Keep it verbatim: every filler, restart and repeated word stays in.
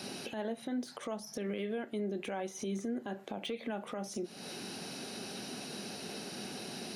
Elephants cross the river in the dry season at particular crossings.